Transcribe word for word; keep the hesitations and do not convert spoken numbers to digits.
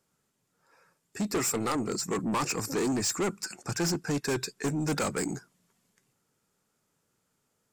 Peter Fernandez wrote much of the English script and participated in the dubbing.